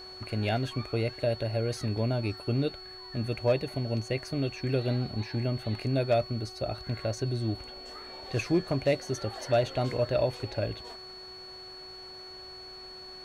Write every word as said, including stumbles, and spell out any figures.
im kenianischen Projektleiter Harrison Ngona gegründet und wird heute von rund sechshundert Schülerinnen und Schülern vom Kindergarten bis zur achten Klasse besucht. Der Schulkomplex ist auf zwei Standorte aufgeteilt